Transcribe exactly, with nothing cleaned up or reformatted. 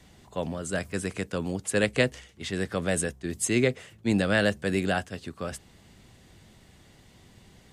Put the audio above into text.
alkalmazzák ezeket a módszereket, és ezek a vezető cégek, mindemellett pedig láthatjuk azt,